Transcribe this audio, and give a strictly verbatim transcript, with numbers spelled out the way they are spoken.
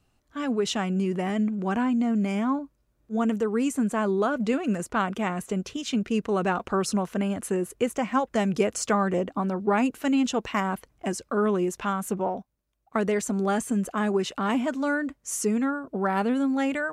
I wish I knew then what I know now. One of the reasons I love doing this podcast and teaching people about personal finances is to help them get started on the right financial path as early as possible. Are there some lessons I wish I had learned sooner rather than later?